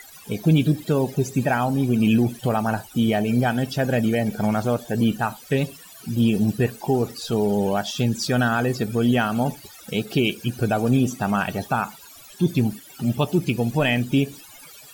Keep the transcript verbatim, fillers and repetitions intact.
E quindi tutti questi traumi, quindi il lutto, la malattia, l'inganno eccetera, diventano una sorta di tappe di un percorso ascensionale, se vogliamo, e che il protagonista, ma in realtà tutti un, un po' tutti i componenti